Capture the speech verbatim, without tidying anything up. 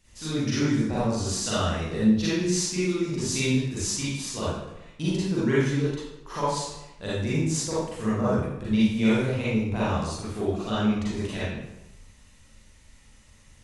So he drew the pebbles aside, and Jimmy speedily descended the steep slope, entered the rivulet, crossed, and then stopped for a moment beneath the overhanging boughs before climbing to the cabin.